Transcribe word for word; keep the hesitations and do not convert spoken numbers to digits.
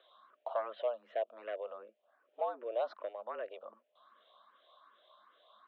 খৰচৰ হিচাপ মিলাবলৈ মই বোনাছ কমাব লাগিব।